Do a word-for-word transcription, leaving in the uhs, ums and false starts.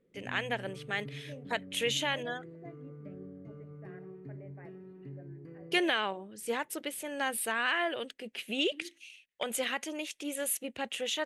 den anderen. Ich meine, Den Patricia, ne? männliche Liebling, muss ich sagen, von den weiblichen Stimmen. Also, Genau, sie hat so ein bisschen nasal und gequiekt und sie hatte nicht dieses wie Patricia